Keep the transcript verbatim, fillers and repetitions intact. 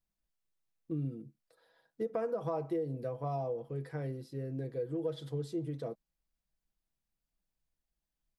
嗯，一般的话，电影的话，我会看一些那个，如果是从兴趣角